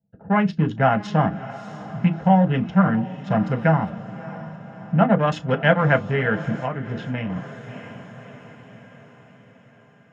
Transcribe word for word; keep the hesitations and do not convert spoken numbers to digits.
Christ is God's Son. Be called in turn sons of God. None of us would ever have dared to utter this name